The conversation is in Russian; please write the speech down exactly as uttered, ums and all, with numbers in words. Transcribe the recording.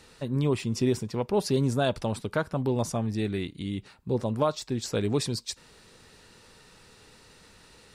Не очень интересны эти вопросы. Я не знаю, потому что как там было на самом деле. И было там двадцать четыре часа или восемьдесят четыре.